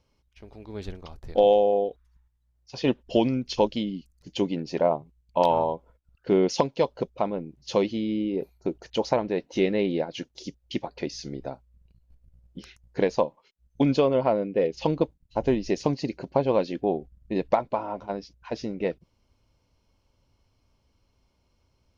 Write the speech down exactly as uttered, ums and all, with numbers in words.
좀 궁금해지는 것 같아요. 어, 사실 본 적이 그쪽인지라, 아, 어, 그 성격 급함은 저희 그, 그쪽 사람들의 디엔에이에 아주 깊이 박혀 있습니다. 이- 그래서 운전을 하는데 성급, 다들 이제 성질이 급하셔가지고, 이제 빵빵 하시- 하시는 게